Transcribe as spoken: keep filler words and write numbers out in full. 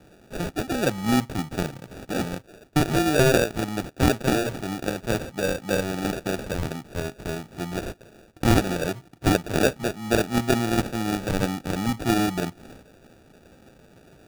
Look at that YouTube channel. Put in the, in the podcast and uh, touch that, that in the first second to, to, to just put it that, that, that you've been listening on, on YouTube and